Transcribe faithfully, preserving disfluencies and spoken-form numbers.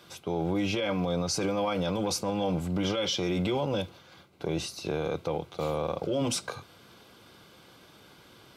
что выезжаем мы на соревнования, ну, в основном в ближайшие регионы, то есть это вот Омск,